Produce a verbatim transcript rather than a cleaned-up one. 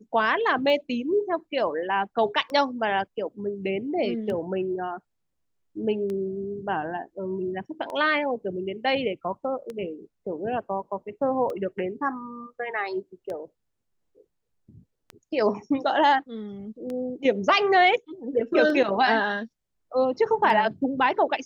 quá là mê tín theo kiểu là cầu cạnh đâu, mà là kiểu mình đến để ừ. kiểu mình uh, mình bảo là ừ, mình là khách vãng lai, không kiểu mình đến đây để có cơ để kiểu như là có có cái cơ hội được đến thăm nơi này thì kiểu kiểu gọi là ừ. điểm danh đấy, để kiểu kiểu vậy. À. Ừ, chứ không phải là cúng bái cầu cạnh